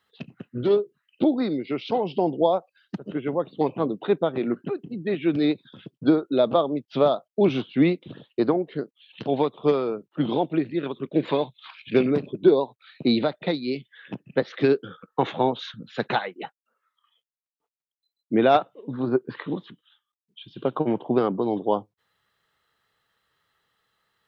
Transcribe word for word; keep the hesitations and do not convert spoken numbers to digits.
de Pourim. Je change d'endroit parce que je vois qu'ils sont en train de préparer le petit déjeuner de la bar mitzvah où je suis. Et donc, pour votre plus grand plaisir et votre confort, je vais me mettre dehors et il va cailler parce que en France, ça caille. Mais là, vous, je ne sais pas comment trouver un bon endroit.